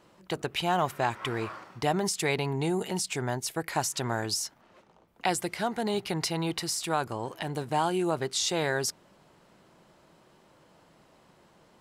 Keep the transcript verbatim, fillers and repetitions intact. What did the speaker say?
at the piano factory, demonstrating new instruments for customers. As the company continued to struggle and the value of its shares